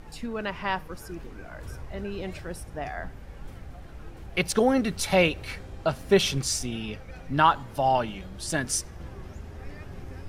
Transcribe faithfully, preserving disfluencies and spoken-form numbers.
two and a half receiving yards. Any interest there? It's going to take efficiency, not volume, since